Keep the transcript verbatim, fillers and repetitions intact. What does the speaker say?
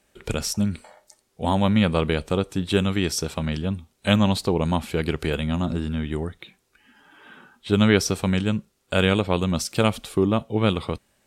utpressning. Och han var medarbetare till Genovese-familjen, en av de stora maffiagrupperingarna i New York. Genovese-familjen är i alla fall den mest kraftfulla och välskötta